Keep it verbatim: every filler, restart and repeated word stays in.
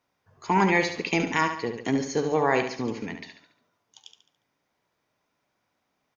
Conyers became active in the civil rights movement.